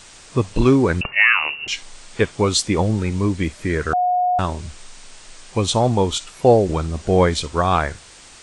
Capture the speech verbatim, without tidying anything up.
The Blue and Orange, it was the only movie theater in town, was almost full when the boys arrived.